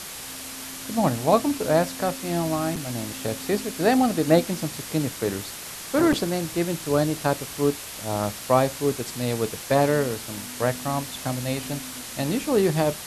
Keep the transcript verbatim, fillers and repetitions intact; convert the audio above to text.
Good morning, welcome to Ask Coffee Online. My name is Chef Caesar. Today I'm going to be making some zucchini fritters. Fritter is a name given to any type of food, uh, fried food that's made with a batter or some breadcrumbs combination. And usually you have